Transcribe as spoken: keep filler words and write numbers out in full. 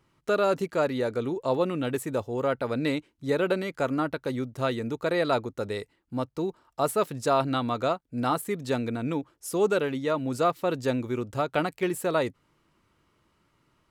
ಉತ್ತರಾಧಿಕಾರಿಯಾಗಲು ಅವನು ನಡೆಸಿದ ಹೋರಾಟವನ್ನೇ ಎರಡನೇ ಕರ್ನಾಟಕ ಯುದ್ಧ ಎಂದು ಕರೆಯಲಾಗುತ್ತದೆ ಮತ್ತು ಅಸಫ್ ಜಾಹ್ನ ಮಗ ನಾಸಿರ್ ಜಂಗ್ ನನ್ನು ಸೋದರಳಿಯ ಮುಜಾಫರ್ ಜಂಗ್ ವಿರುದ್ಧ ಕಣಕ್ಕಿಳಿಸಲಾಯಿತು.